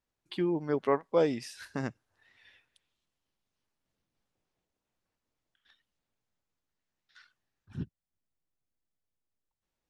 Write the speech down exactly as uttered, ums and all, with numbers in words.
que o meu próprio país.